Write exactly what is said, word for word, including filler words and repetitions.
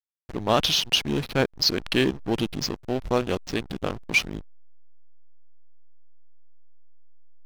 Um diplomatischen Schwierigkeiten zu entgehen, wurde dieser Vorfall jahrzehntelang verschwiegen.